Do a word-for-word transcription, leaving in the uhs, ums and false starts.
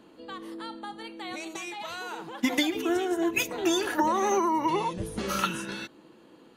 Ah, babalik tayo. Hindi pa! Hindi pa! Hindi pa!